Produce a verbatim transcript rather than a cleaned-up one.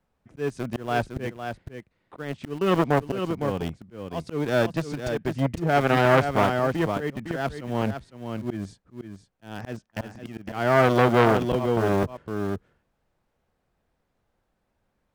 this with your last pick, last pick grants you a little bit more, a little bit more flexibility. Also, uh, also just uh, if you do have an I R spot, don't be afraid to draft someone, someone who is who is uh, has, has either the I R logo or logo or